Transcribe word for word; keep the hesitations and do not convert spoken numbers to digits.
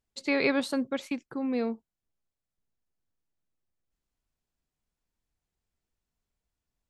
Este é, é bastante parecido com o meu.